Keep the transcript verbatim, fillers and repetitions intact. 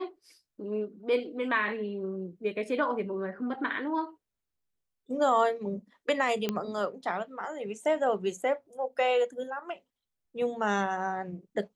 Ừm, bên bên bà thì về cái chế độ thì mọi người không bất mãn, đúng không? Đúng rồi, bên này thì mọi người cũng chả bất mãn gì với sếp rồi, vì sếp cũng ok cái thứ lắm ấy. Nhưng mà được